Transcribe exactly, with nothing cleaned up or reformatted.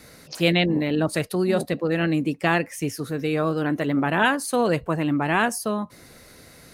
¿Tienen los estudios, te pudieron indicar si sucedió durante el embarazo o después del embarazo?